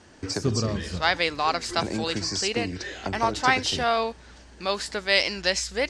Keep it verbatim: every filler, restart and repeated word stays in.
So I have a lot of stuff fully completed, and I'll try and show most of it in this video.